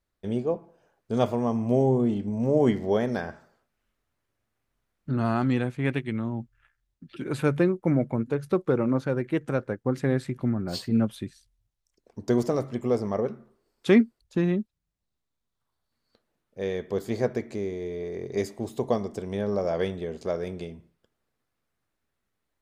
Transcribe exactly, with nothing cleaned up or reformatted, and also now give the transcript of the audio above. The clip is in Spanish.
enemigo de una forma muy, muy buena. No, mira, fíjate que no. O sea, tengo como contexto, pero no sé de qué trata. ¿Cuál sería así como la sinopsis? ¿Te gustan las películas de Marvel? Sí, sí, sí. Eh, pues fíjate que es justo cuando termina la de Avengers, la de Endgame.